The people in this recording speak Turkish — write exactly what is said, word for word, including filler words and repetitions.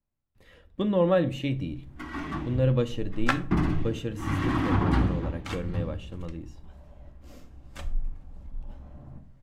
Bu normal bir şey değil. Bunları başarı değil, başarısızlık olarak görmeye başlamalıyız.